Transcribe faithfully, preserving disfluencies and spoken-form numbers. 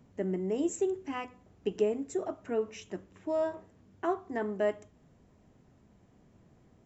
The menacing pack began to approach the poor, outnumbered